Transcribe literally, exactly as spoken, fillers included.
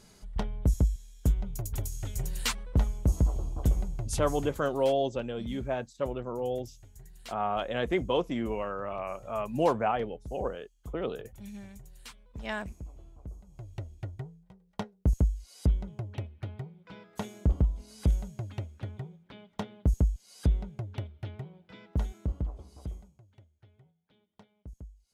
Several different roles. I know you've had several different roles. Uh, and I think both of you are uh, uh, more valuable for it, clearly. Mm-hmm. Yeah.